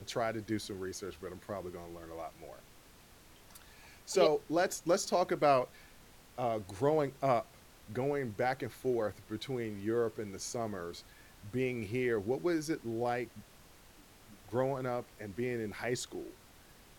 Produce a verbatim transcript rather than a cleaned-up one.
I tried to do some research, but I'm probably going to learn a lot more. So yeah. let's let's talk about uh, growing up, going back and forth between Europe and the summers, being here. What was it like growing up and being in high school